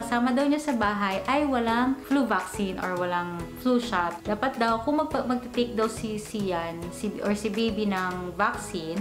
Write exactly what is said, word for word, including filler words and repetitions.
Kasama daw niya sa bahay ay walang flu vaccine or walang flu shot. Dapat daw, kung mag magte-take daw si Sian si, or si baby ng vaccine,